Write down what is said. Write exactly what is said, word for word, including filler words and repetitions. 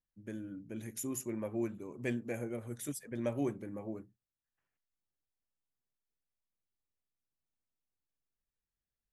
بال... بالهكسوس والمغول دول بال... بالهكسوس بالمغول بالمغول.